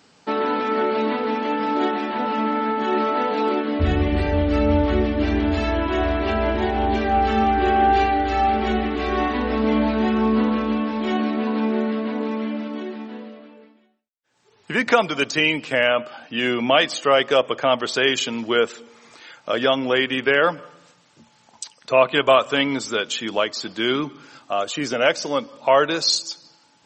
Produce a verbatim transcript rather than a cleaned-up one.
If you come to the teen camp, you might strike up a conversation with a young lady there, talking about things that she likes to do. Uh, she's an excellent artist.